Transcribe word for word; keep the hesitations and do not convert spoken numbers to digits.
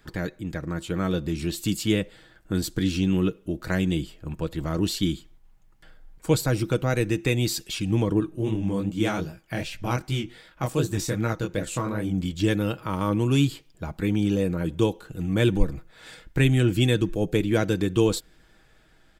Curtea Internațională de Justiție în sprijinul Ucrainei împotriva Rusiei. Fosta jucătoare de tenis și numărul unu mondial, Ash Barty, a fost desemnată persoana indigenă a anului la premiile NAIDOC în Melbourne. Premiul vine după o perioadă de două